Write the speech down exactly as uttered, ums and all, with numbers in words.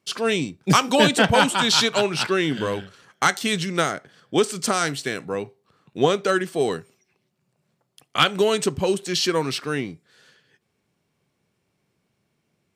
Screen. I'm going to post this shit on the screen, bro. I kid you not. What's the timestamp, bro? one thirty-four. I'm going to post this shit on the screen.